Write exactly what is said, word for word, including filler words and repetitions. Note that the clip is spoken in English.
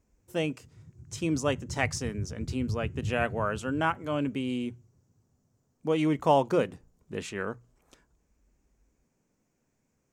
think teams like the Texans and teams like the Jaguars are not going to be what you would call good this year.